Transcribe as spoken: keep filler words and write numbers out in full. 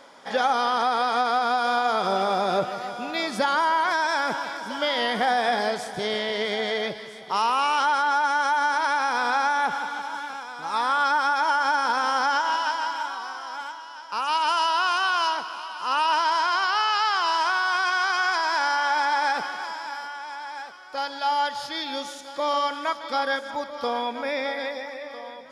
जा निज़ाम में हस्ते आ तलाशी उसको न कर बुतों में